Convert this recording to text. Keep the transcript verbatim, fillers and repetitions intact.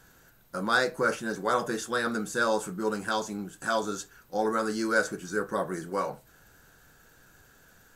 Uh, my question is, why don't they slam themselves for building housing houses all around the U S, which is their property as well?